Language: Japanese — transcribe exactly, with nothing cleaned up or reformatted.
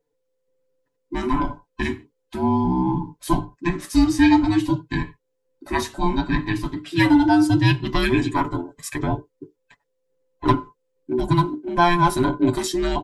で、なんだ、えっと、そう。で、普通声楽の人って、クラシック音楽やってる人ってピアノの伴奏で歌うイメージがあると思うんですけど、僕の場合はその昔の